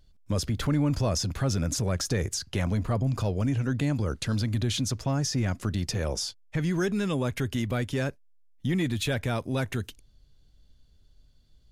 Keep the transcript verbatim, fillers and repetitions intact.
Must be twenty-one plus and present in select states. Gambling problem? Call one eight hundred gambler. Terms and conditions apply. See app for details. Have you ridden an electric e-bike yet? You need to check out Electric